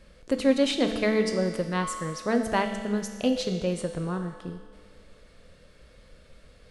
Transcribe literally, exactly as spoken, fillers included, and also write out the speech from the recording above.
The tradition of carriage loads of maskers runs back to the most ancient days of the monarchy.